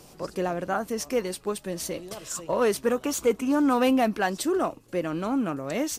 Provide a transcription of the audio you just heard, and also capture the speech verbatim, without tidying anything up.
Porque la verdad es que después pensé, oh, espero que este tío no venga en plan chulo, pero no, no lo es.